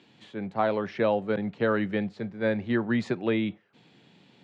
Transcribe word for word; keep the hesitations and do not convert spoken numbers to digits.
and Tyler Shelvin and Kerry Vincent, and then here recently